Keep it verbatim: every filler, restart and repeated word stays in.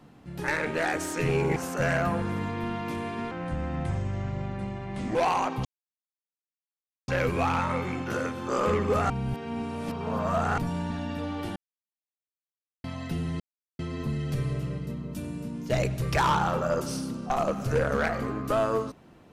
And that singing self, what a wonderful world. The colors of the rainbow